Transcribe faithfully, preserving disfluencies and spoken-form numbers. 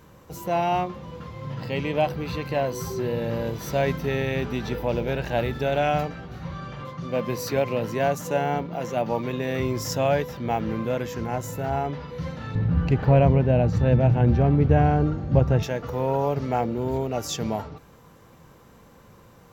هستم. خیلی وقت میشه که از سایت دیجی فالوور خرید دارم و بسیار راضی هستم. از عوامل این سایت ممنوندارشون هستم که کارم رو در اسرع وقت انجام میدن. با تشکر، ممنون از شما.